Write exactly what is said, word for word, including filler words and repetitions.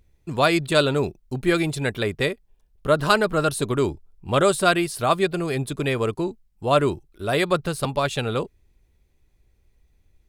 వాయిద్యాలను ఉపయోగించినట్లయితే, ప్రధాన ప్రదర్శకుడు మరోసారి శ్రావ్యతను ఎంచుకునే వరకు వారు లయబద్ధ సంభాషణలో.